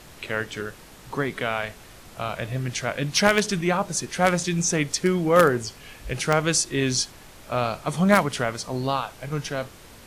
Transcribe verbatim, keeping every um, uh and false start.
character, great guy, uh, and him and Tra and Travis did the opposite. Travis didn't say two words, and Travis is. Uh, I've hung out with Travis a lot. I know Trav